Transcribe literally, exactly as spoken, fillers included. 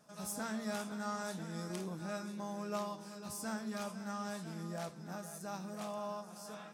حسن يا ابن علي روح المولى، حسن يا ابن علي يا ابن الزهراء.